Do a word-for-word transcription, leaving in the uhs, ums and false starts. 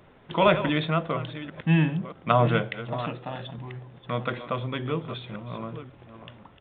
Kolech, podívej se na to. Hmm. Nahoře. Tam se dostaneš, neboj. No tak tam jsem tak byl prostě, no, ale...